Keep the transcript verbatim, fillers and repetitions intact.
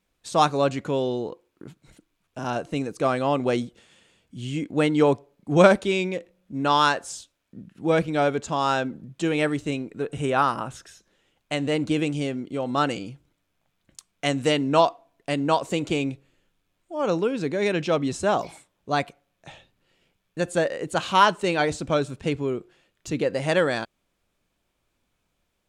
psychological uh, thing that's going on where you, when you're working nights, working overtime, doing everything that he asks, and then giving him your money, and then not and not thinking, what a loser, go get a job yourself. Like, that's a it's a hard thing, I suppose, for people to get their head around.